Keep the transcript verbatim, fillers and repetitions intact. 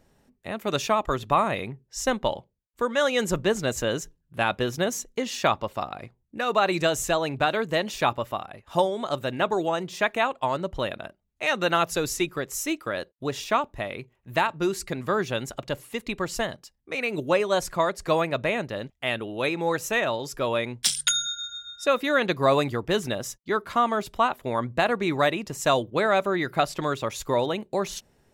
And for the shoppers buying, simple. For millions of businesses, that business is Shopify. Nobody does selling better than Shopify, home of the number one checkout on the planet. And the not-so-secret secret, with Shop Pay, that boosts conversions up to fifty percent, meaning way less carts going abandoned and way more sales going... So if you're into growing your business, your commerce platform better be ready to sell wherever your customers are scrolling or...